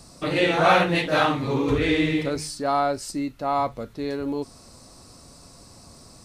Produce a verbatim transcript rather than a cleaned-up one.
महिवर्णितं भूरि तस्या सीतापतिर्मुख